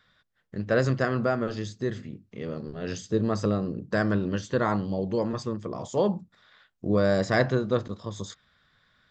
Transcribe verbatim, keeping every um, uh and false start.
انت لازم تعمل بقى ماجستير فيه، يبقى ماجستير مثلا، تعمل ماجستير عن موضوع مثلا في الاعصاب، وساعتها تقدر تتخصص فيه.